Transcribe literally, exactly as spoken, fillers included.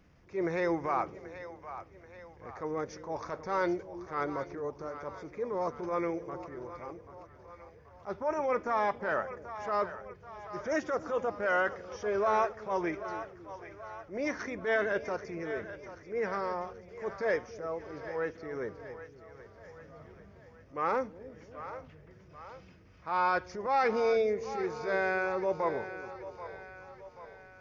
פסוקים ה' וו'. כמובן שכל חתן כאן מכיר את הפסוקים, אבל כולנו מכירים אותם. אז בואו נלמוד את הפרק. עכשיו, לפני שנתחיל את הפרק, שאלה כללית. מי חיבר את התהילים? מי הכותב של מזמורי תהילים? מה? התשובה היא שזה לא ברור.